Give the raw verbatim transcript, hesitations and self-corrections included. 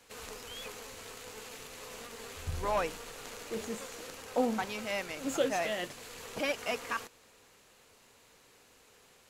Roy. This is... Oh. Can you hear me? I'm so okay. scared. Pick a cat.